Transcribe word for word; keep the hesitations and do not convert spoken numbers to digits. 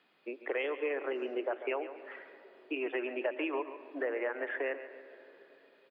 Creo que reivindicación y reivindicativo deberían de ser